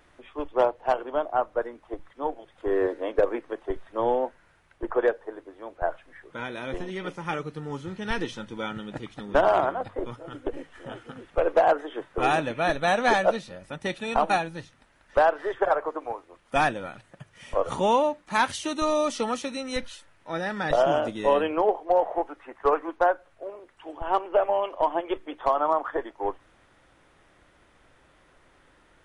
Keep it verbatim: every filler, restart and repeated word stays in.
شد و تقریبا اولین تکنو بود که یعنی در ریتم تکنو یه کاری از تلویزیون پخش میشد. بله البته دیگه مثلا حرکات موزون که نداشتن تو برنامه تکنو بود. نه نه تکنو برای ورزش است. بله بله برای ورزشه. اصلا تکنو یه نوع ورزش. ورزش و حرکات موزون. بله بله. آره. خب پخش شد و شما شدین یک آدم مشهور دیگه. آره نه ماه خوب تو تیتراژ بود. بعد اون تو همزمان آهنگ بیتانم هم خیلی گل.